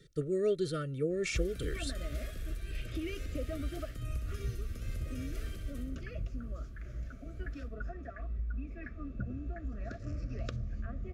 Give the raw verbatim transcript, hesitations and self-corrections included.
The world is on your shoulders.